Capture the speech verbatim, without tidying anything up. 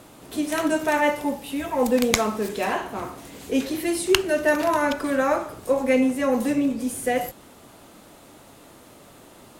qui vient de paraître au Pur en deux mille vingt-quatre et qui fait suite notamment à un colloque organisé en deux mille dix-sept